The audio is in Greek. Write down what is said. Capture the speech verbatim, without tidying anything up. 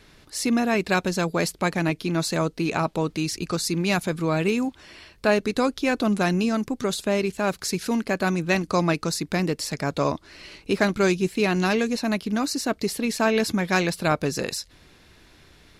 Σήμερα η τράπεζα Westpac ανακοίνωσε ότι από τις είκοσι μία Φεβρουαρίου τα επιτόκια των δανείων που προσφέρει θα αυξηθούν κατά μηδέν κόμμα είκοσι πέντε τοις εκατό. Είχαν προηγηθεί ανάλογες ανακοινώσεις από τις τρεις άλλες μεγάλες τράπεζες.